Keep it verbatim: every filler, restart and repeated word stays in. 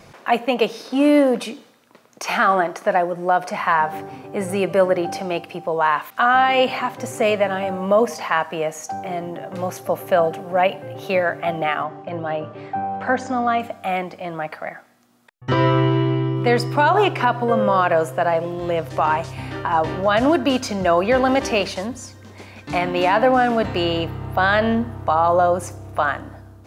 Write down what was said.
I think a huge talent that I would love to have is the ability to make people laugh. I have to say that I am most happiest and most fulfilled right here and now in my personal life and in my career. There's probably a couple of mottos that I live by. Uh, one would be to know your limitations, and the other one would be fun follows fun.